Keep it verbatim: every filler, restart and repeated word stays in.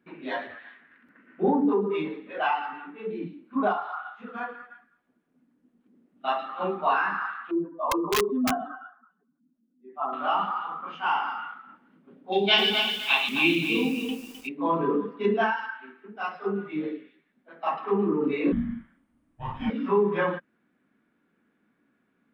thực hiện muốn tu thiền để làm những cái gì cứu độ trước hết là hậu quả chịu tội của chính mình, thì phần đó không có sao. Cố gắng nghiên cứu những con đường chính xác thì chúng ta tu thiền, tập trung luồng điển, tu theo